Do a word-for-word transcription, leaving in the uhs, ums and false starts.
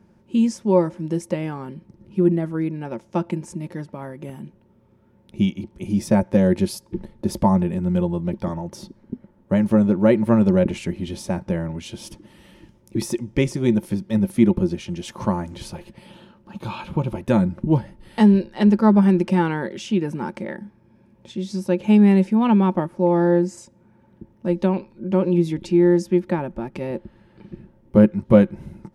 He swore from this day on he would never eat another fucking Snickers bar again. He he sat there just despondent in the middle of the McDonald's, right in front of the right in front of the register. He just sat there and was just he was basically in the in the fetal position, just crying, just like, my God, what have I done? What? And and the girl behind the counter, she does not care. She's just like, hey man, if you want to mop our floors, like don't don't use your tears. We've got a bucket. But but